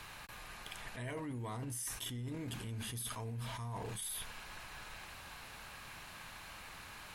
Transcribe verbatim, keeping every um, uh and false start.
Everyone's king in his own house.